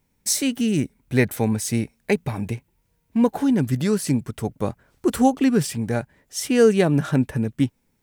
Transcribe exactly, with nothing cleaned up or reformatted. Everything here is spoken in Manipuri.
ꯃꯁꯤꯒꯤ ꯄ꯭ꯂꯦꯠꯐꯣꯔꯝ ꯑꯁꯤ ꯑꯩ ꯄꯥꯝꯗꯦ꯫ ꯃꯈꯣꯏꯅ ꯚꯤꯗꯤꯑꯣꯁꯤꯡ ꯄꯨꯊꯣꯛꯄ ꯄꯨꯊꯣꯛꯂꯤꯕꯁꯤꯡꯗ ꯁꯦꯜ ꯌꯥꯝꯅ ꯍꯟꯊꯅ ꯄꯤ꯫